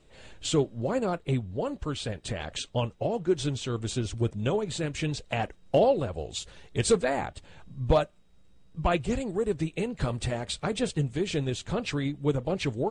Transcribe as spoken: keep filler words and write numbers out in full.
So why not a one percent tax on all goods and services with no exemptions at all levels? It's a V A T, but by getting rid of the income tax, I just envision this country with a bunch of workers